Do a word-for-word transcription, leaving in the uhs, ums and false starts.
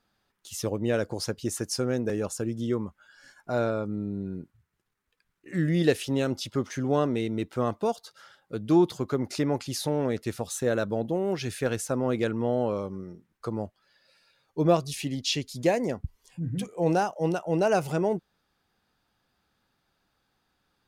qui s'est remis à la course à pied cette semaine d'ailleurs. Salut Guillaume. Euh, lui, il a fini un petit peu plus loin, mais, mais peu importe. D'autres, comme Clément Clisson, ont été forcés à l'abandon. J'ai fait récemment également euh, comment Omar Di Felice qui gagne. Mm-hmm. On a, on a, on a là vraiment